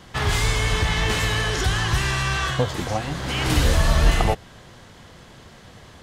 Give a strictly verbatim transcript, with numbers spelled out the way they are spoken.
What's the plan?